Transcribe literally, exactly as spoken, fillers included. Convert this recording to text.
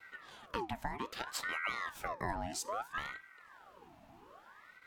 and diverted considerably from earliest movement.